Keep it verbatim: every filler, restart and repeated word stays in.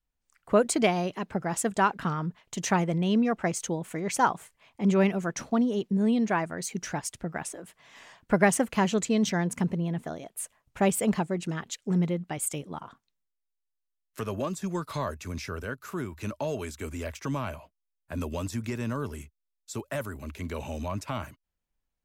Quote today at Progressive dot com to try the Name Your Price tool for yourself and join over twenty-eight million drivers who trust Progressive. Progressive Casualty Insurance Company and Affiliates. Price and coverage match limited by state law. For the ones who work hard to ensure their crew can always go the extra mile, and the ones who get in early so everyone can go home on time.